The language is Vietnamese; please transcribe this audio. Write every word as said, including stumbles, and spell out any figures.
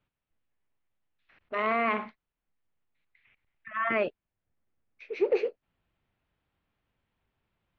Ba, hai.